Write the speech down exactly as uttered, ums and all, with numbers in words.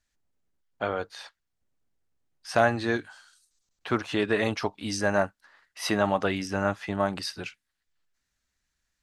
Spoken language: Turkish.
Evet. Sence Türkiye'de en çok izlenen, sinemada izlenen film hangisidir?